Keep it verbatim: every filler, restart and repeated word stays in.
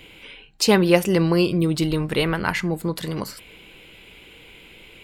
чем если мы не уделим время нашему внутреннему состоянию.